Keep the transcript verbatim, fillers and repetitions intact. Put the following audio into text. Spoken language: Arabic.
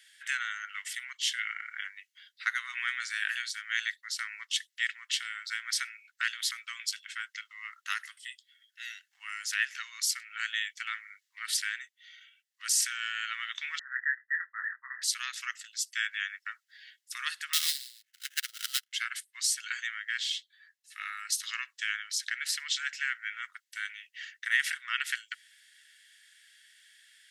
عادي أنا لو في ماتش يعني حاجة بقى مهمة زي أهلي وزمالك مثلا، ماتش كبير، ماتش زي مثلا أهلي وصن داونز اللي فات اللي هو تعادلوا فيه، وزعلت أوي أصلا الأهلي طلع من المنافسة يعني. بس لما بيكون ماتش زي كده كبير بحب أروح الصراحة أتفرج في الاستاد يعني فاهم. فروحت بقى مش عارف بص الأهلي ما جاش فاستغربت يعني، بس كان نفسي الماتش ده يتلعب لأن أنا كنت يعني كان هيفرق معانا في